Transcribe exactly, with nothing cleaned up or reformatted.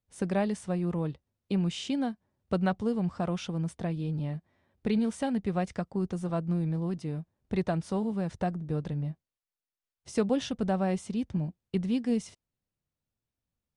сыграли свою роль, и мужчина, под наплывом хорошего настроения, принялся напевать какую-то заводную мелодию, пританцовывая в такт бедрами. Все больше подаваясь ритму и двигаясь